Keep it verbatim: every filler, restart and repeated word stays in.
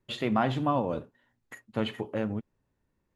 Gostei mais de uma hora. Então, tipo, é muito